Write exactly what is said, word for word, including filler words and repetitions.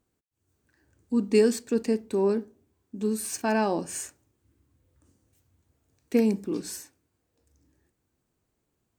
o Deus protetor dos faraós. Templos.